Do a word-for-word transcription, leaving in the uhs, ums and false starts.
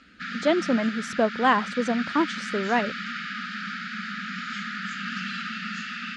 The gentleman who spoke last was unconsciously right.